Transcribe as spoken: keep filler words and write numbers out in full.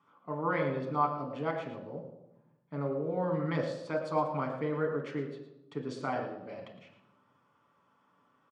of rain is not objectionable, and a warm mist sets off my favorite retreat to decided advantage.